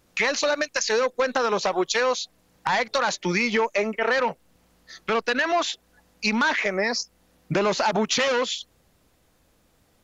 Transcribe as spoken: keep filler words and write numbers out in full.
que él solamente se dio cuenta de los abucheos a Héctor Astudillo en Guerrero. Pero tenemos imágenes de los abucheos